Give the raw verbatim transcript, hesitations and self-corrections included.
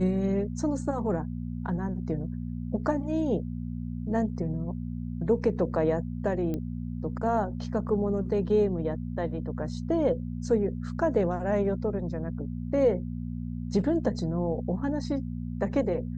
ええ、そのさ、ほら、あ、なんていうの、他に、なんていうの、ロケとかやったりとか、企画ものでゲームやったりとかして、そういう負荷で笑いを取るんじゃなくって、自分たちのお話だけで